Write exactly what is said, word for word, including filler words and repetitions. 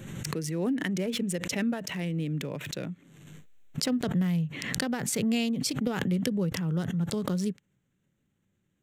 Diskussion, an der ich im September teilnehmen durfte. Trong tập này, các bạn sẽ nghe những trích đoạn đến từ buổi thảo luận mà tôi có dịp